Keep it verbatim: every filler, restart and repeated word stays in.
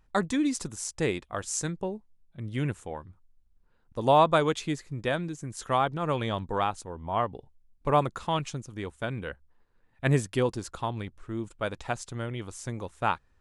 Our duties to the state are simple and uniform. The law by which he is condemned is inscribed not only on brass or marble, but on the conscience of the offender, and his guilt is calmly proved by the testimony of a single fact.